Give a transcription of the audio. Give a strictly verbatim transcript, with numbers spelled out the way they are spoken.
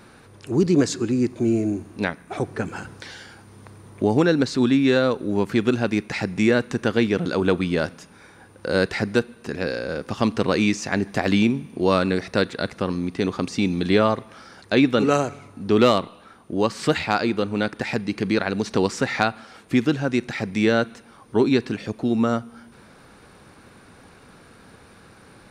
ودي مسؤولية مين؟ نعم، حكامها. وهنا المسؤولية، وفي ظل هذه التحديات تتغير الأولويات. تحدثت فخامة الرئيس عن التعليم وأنه يحتاج أكثر من مئتين وخمسين مليار أيضا دولار, دولار. والصحة أيضا هناك تحدي كبير على مستوى الصحة. في ظل هذه التحديات رؤية الحكومة